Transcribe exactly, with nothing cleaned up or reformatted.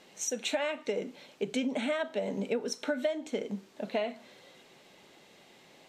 subtracted. It didn't happen. It was prevented, okay?